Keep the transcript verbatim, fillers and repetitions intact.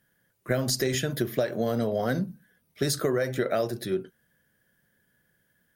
Ground station to Flight one oh one, please correct your altitude.